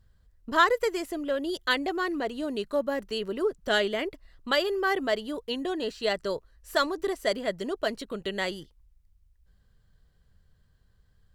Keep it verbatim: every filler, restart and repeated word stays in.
భారతదేశంలోని అండమాన్ మరియు నికోబార్ దీవులు థాయిలాండ్, మయన్మార్ మరియు ఇండోనేషియాతో సముద్ర సరిహద్దును పంచుకుంటున్నాయి.